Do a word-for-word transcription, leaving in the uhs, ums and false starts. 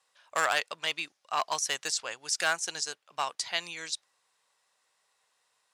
Or I maybe I'll I'll say it this way, Wisconsin is a about ten years